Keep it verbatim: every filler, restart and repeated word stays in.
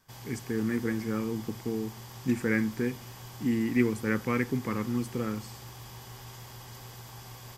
este, una diferencia un poco diferente. Y digo, estaría padre comparar nuestras